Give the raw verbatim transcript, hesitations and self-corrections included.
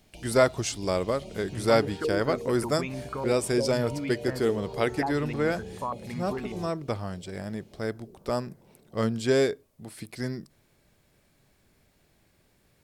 Güzel koşullar var, güzel bir hikaye var. O yüzden biraz heyecan yaratıp bekletiyorum onu. Park ediyorum buraya. Ne yapıyordum abi daha önce? Yani Playbook'tan önce bu fikrin